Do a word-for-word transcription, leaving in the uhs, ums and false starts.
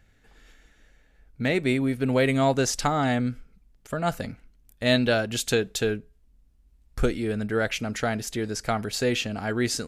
maybe we've been waiting all this time for nothing. And uh, just to, to put you in the direction I'm trying to steer this conversation, I recently